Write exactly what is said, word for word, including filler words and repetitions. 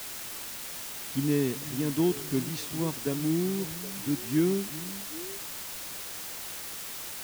qui n'est rien d'autre que l'histoire d'amour de Dieu